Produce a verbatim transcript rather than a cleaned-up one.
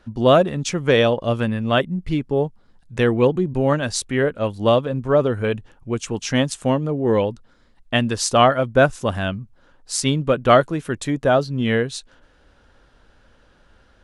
blood and travail of an enlightened people, there will be born a spirit of love and brotherhood which will transform the world, and the Star of Bethlehem, seen but darkly for two thousand years,